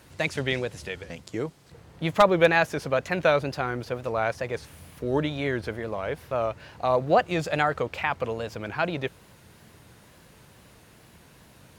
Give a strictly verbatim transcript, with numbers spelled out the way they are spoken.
Thanks for being with us, David. Thank you. You've probably been asked this about ten thousand times over the last, I guess, forty years of your life. Uh, uh, what is anarcho-capitalism, and how do you define